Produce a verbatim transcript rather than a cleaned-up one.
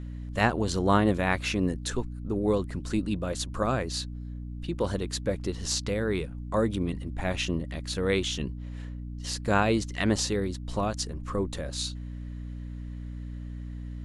That was a line of action that took the world completely by surprise. People had expected hysteria, argument, and passionate exhortation, disguised emissaries, plots, and protests.